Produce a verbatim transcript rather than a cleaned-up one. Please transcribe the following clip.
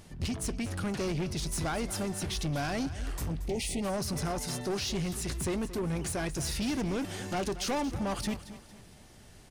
Pizza Bitcoin Day, heute ist der zweiundzwanzigsten Mai und PostFinance und das Haus Satoshi haben sich zusammengetan und haben gesagt, das feiern wir, weil der Trump macht heute